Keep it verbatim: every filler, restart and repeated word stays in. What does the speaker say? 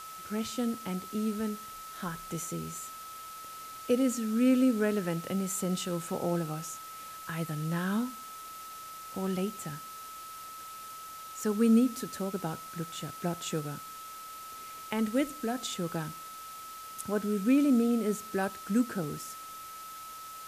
depression, and even heart disease. It is really relevant and essential for all of us, either now or later. So we need to talk about blood sugar. And with blood sugar, what we really mean is blood glucose.